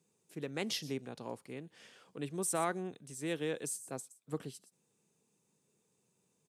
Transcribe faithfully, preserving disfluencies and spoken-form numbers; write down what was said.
viele Menschenleben da drauf gehen. Und ich muss sagen, die Serie ist das wirklich